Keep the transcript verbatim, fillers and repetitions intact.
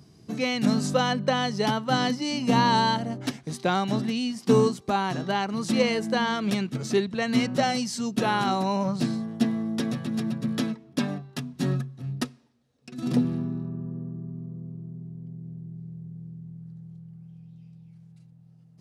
que nos falta ya va a llegar. Estamos listos para darnos fiesta mientras el planeta y su caos.